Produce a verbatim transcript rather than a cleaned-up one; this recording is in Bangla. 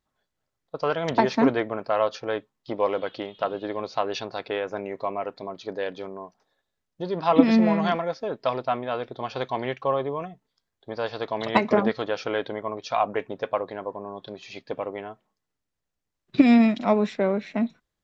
তো তাদের আমি জিজ্ঞেস আচ্ছা। করে দেখবো না তারা আসলে কি বলে বা কি, তাদের যদি কোনো সাজেশন থাকে অ্যাজ আ নিউ কামার তোমার দিকে দেওয়ার জন্য, যদি ভালো হুম কিছু মনে হুম। হয় আমার কাছে, তাহলে তো আমি তাদেরকে তোমার সাথে কমিউনিকেট করে দিব না। তুমি তাদের সাথে কমিউনিকেট করে একদম। দেখো যে আসলে তুমি কোনো কিছু আপডেট নিতে পারো কিনা বা কোনো নতুন কিছু শিখতে পারো কিনা। হুম, অবশ্যই অবশ্যই।